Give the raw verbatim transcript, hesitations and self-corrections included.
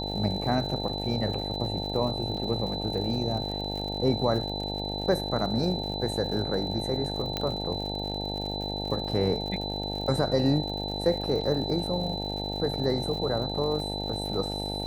me encanta, por fin, él recapacitó en sus últimos momentos de vida. E igual, pues para mí, pues el rey Viserys fue un tonto. Porque, o sea, él, sé que él hizo, pues le hizo jurar a todos pues, los